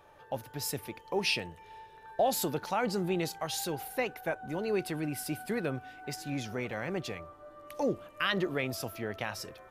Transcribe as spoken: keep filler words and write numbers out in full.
of the Pacific Ocean. Also, the clouds on Venus are so thick that the only way to really see through them is to use radar imaging. Oh, and it rains sulfuric acid.